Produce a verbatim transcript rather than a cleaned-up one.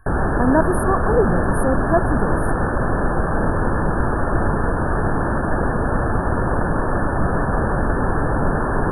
I never saw anyone so prejudiced.